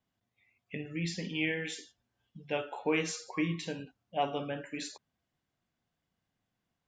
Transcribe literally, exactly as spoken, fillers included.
In recent years, the Quaesqueton Elementary School